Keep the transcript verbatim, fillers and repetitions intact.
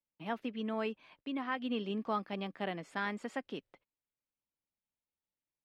Healthy Pinoy, binahagi ni Lynn ko ang kanyang karanasan sa sakit.